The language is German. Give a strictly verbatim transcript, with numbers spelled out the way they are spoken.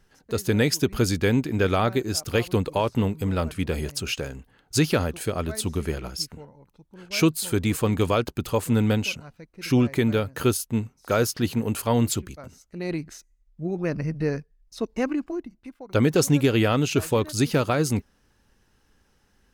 dass der nächste Präsident in der Lage ist, Recht und Ordnung im Land wiederherzustellen, Sicherheit für alle zu gewährleisten, Schutz für die von Gewalt betroffenen Menschen, Schulkinder, Christen, Geistlichen und Frauen zu bieten. Damit das nigerianische Volk sicher reisen